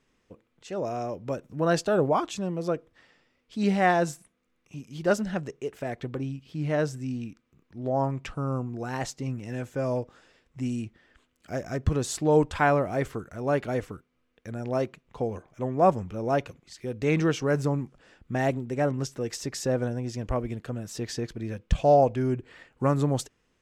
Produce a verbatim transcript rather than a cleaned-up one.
chill out. But when I started watching him, I was like, he has, he, he doesn't have the it factor, but he, he has the long-term lasting N F L, the, I, I put a slow Tyler Eifert. I like Eifert, and I like Kohler. I don't love him, but I like him. He's got a dangerous red zone magnet. They got him listed like six seven. I think he's gonna probably going to come in at six six, but he's a tall dude, runs almost